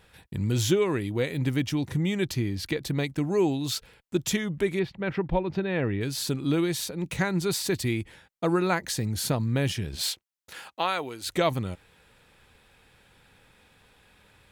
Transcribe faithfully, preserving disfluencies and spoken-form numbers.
In Missouri, where individual communities get to make the rules, the two biggest metropolitan areas, Saint Louis and Kansas City, are relaxing some measures. Iowa's governor